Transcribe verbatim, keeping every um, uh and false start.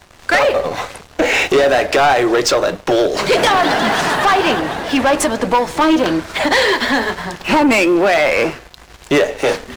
Great. Uh-oh. Yeah, that guy who writes all that bull. Uh, fighting. He writes about the bull fighting. Hemingway. Yeah, yeah.